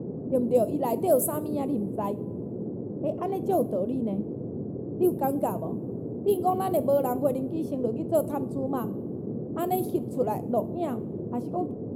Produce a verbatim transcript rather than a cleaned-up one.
对毋对？伊内底有啥物啊？你毋知？诶，安尼才有道理呢。你有感觉无？等于讲咱会无人会啉起先落去做探子嘛？安尼翕出来录影，还是讲？